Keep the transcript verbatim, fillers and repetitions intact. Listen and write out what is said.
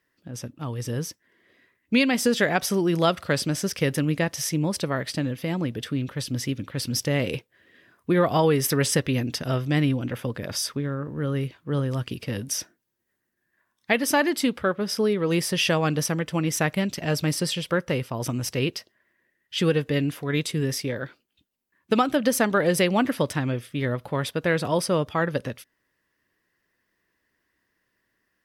as it always is. Me and my sister absolutely loved Christmas as kids, and we got to see most of our extended family between Christmas Eve and Christmas Day. We were always the recipient of many wonderful gifts. We were really, really lucky kids. I decided to purposely release a show on December twenty-second as my sister's birthday falls on this date. She would have been forty-two this year. The month of December is a wonderful time of year, of course, but there's also a part of it that